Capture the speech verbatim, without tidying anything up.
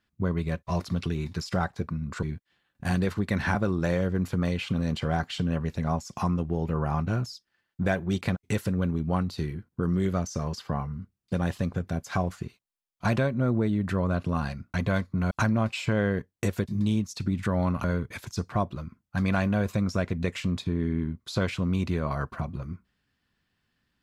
where we get ultimately distracted and true. And if we can have a layer of information and interaction and everything else on the world around us that we can, if and when we want to, remove ourselves from, then I think that that's healthy. I don't know where you draw that line. I don't know. I'm not sure if it needs to be drawn or if it's a problem. I mean, I know things like addiction to social media are a problem.